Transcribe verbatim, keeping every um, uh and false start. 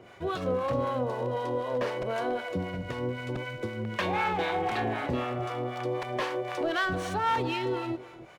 Whoa. When I saw you